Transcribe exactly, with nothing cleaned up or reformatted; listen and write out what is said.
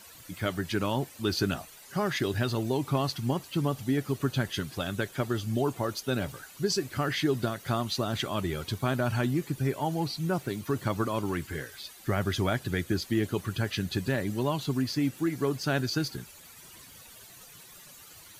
The coverage at all? Listen up. CarShield has a low-cost month-to-month vehicle protection plan that covers more parts than ever. Visit carshield.com slash audio to find out how you can pay almost nothing for covered auto repairs. Drivers who activate this vehicle protection today will also receive free roadside assistance.